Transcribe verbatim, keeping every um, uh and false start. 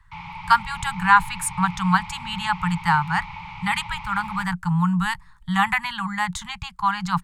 computer graphics மற்றும் multimedia படித்த அவர் நடிப்பை தொடங்குவதற்கு முன்பு லண்டனில் உள்ள ட்ரினிட்டி காலேஜ் ஆஃப்